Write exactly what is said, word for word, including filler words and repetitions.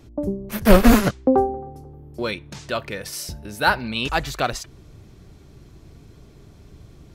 Wait, Duckus, is that me? I just gotta